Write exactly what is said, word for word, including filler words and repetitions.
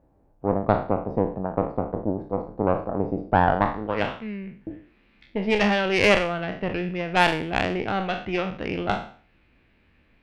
vuoden kaksituhattaseitsemän kaksituhattakuusitoista tulosta oli siis pääomatuloja. Mm. Ja siinähän oli eroa näiden ryhmien välillä, eli ammattijohtajilla